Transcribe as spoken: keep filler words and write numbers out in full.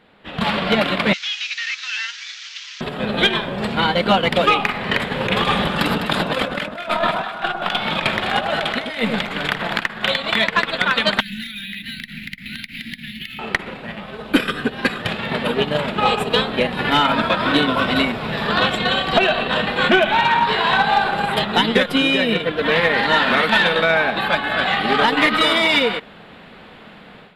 Ya, cepet. Ah, rekod, rekod ni. தங்கச்சி தங்கச்சி